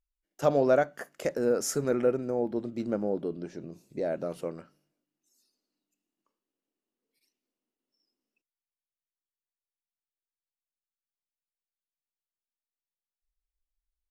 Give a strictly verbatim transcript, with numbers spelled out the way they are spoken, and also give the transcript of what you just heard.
Tam olarak ke- e, sınırların ne olduğunu bilmeme olduğunu düşündüm bir yerden sonra.